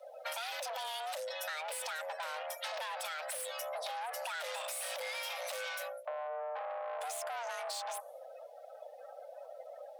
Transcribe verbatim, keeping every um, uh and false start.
Unstoppable. Botox. You got this. The school lunch is